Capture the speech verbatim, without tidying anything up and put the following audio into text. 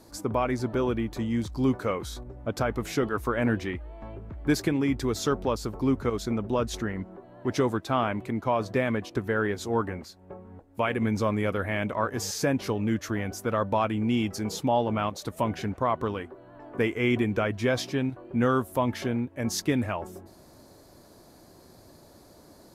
the body's ability to use glucose, a type of sugar, for energy. This can lead to a surplus of glucose in the bloodstream, which over time can cause damage to various organs. Vitamins, on the other hand, are essential nutrients that our body needs in small amounts to function properly. They aid in digestion, nerve function, and skin health.